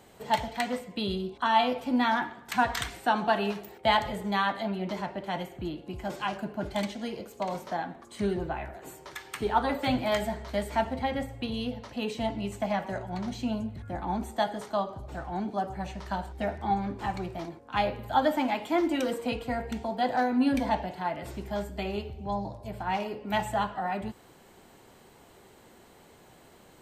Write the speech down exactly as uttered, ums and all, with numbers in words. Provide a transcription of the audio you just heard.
Hepatitis B, I cannot touch somebody that is not immune to hepatitis B because I could potentially expose them to the virus. The other thing is this hepatitis B patient needs to have their own machine, their own stethoscope, their own blood pressure cuff, their own everything. I, the other thing I can do is take care of people that are immune to hepatitis because they will, if I mess up or I do